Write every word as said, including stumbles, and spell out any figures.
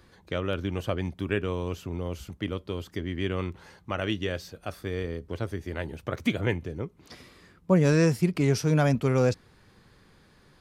que hablas de unos aventureros, unos pilotos que vivieron maravillas hace, pues hace cien años, prácticamente, ¿no? Bueno, yo he de decir que yo soy un aventurero de